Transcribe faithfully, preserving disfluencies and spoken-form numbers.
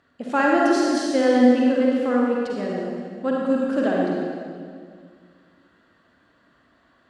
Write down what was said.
If I were to sit still and think of it for a week together, what good could I do?